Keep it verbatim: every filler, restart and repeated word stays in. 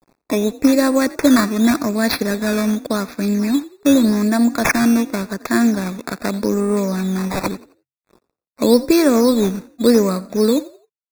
Obupiira bwa ttona buna obwa kiragala omukwafu ennyo buli munda mu kasanduuko akatangaavu aka bbululu owa Nazzi. Obupiira obubiri buli waggulu